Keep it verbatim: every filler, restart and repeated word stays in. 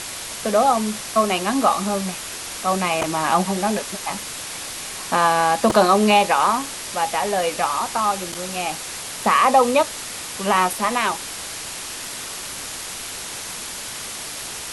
Tôi đố ông câu này ngắn gọn hơn nè. Câu này mà ông không đoán được nữa cả. À, tôi cần ông nghe rõ và trả lời rõ to dùm tôi nghe. Xã đông nhất là xã nào?